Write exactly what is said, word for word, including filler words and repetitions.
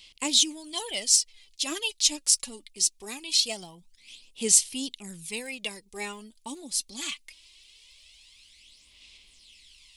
As you will notice, Johnny Chuck's coat is brownish yellow. His feet are very dark brown, almost black.